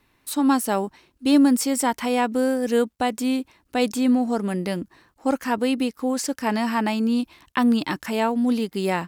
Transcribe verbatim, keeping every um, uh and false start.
समाजाव बे मोनसे जाथायाबो रोबबादि बाइदि महर मोनदों हरखाबै बेखौ सोखानो हानायनि आंनि आखायाव मुलि गैया।